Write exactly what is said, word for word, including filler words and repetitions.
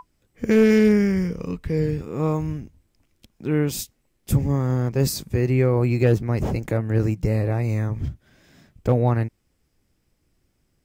Okay, um, there's uh, this video. You guys might think I'm really dead. I am. Don't want to.